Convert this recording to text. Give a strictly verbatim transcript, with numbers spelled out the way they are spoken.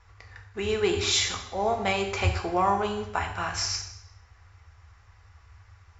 We wish all may take warning by us.